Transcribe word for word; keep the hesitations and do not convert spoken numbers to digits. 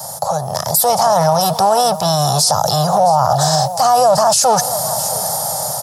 困难，所以它很容易多一笔少一画，它还有它数